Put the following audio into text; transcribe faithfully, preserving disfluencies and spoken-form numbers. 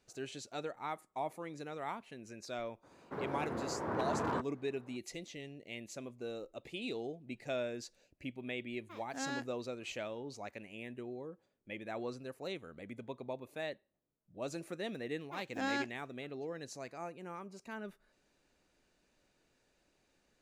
There's just other off- offerings and other options. And so it might have just lost a little bit of the attention and some of the appeal because people maybe have watched some of those other shows like an Andor. Maybe that wasn't their flavor. Maybe the Book of Boba Fett wasn't for them and they didn't like it. And maybe now the Mandalorian, it's like, oh, you know, I'm just kind of,